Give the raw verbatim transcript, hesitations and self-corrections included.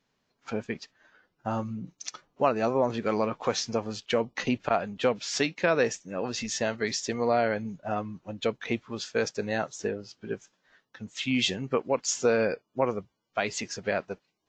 Perfect. Um, one of the other ones we've got a lot of questions of is JobKeeper and JobSeeker. They you know, obviously sound very similar, and um, when JobKeeper was first announced, there was a bit of confusion. But what's the what are the basics about the